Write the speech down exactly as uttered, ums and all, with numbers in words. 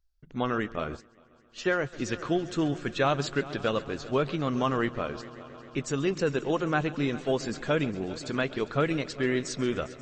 Monorepos. Sheriff is a cool tool for JavaScript developers working on monorepos. It's a linter that automatically enforces coding rules to make your coding experience smoother.